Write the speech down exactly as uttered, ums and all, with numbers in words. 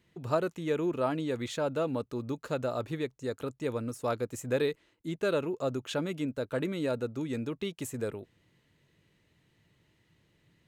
ಭಾರತೀಯರು ರಾಣಿಯ ವಿಷಾದ ಮತ್ತು ದುಃಖದ ಅಭಿವ್ಯಕ್ತಿಯ ಕೃತ್ಯವನ್ನು ಸ್ವಾಗತಿಸಿದರೆ, ಇತರರು ಅದು ಕ್ಷಮೆಗಿಂತ ಕಡಿಮೆಯಾದದ್ದು ಎಂದು ಟೀಕಿಸಿದರು.